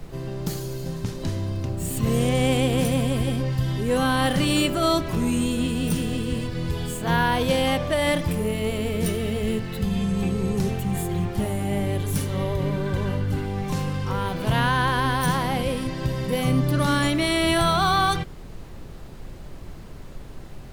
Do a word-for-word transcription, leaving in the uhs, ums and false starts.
Se io arrivo qui, sai è perché tu ti sei perso. Avrai dentro ai miei